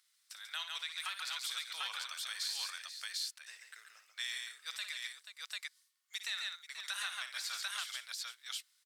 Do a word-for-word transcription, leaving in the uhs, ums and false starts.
Ne on kuitenkin aika sellaisia tuoreita pestejä. Kyllä. Niin jotenkin, jotenkin miten niin tähän mennessä, tähän mennessä, jos